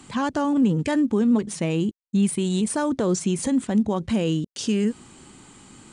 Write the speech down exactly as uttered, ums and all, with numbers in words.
他當年根本沒死，而是以修道士身份獲皮。Q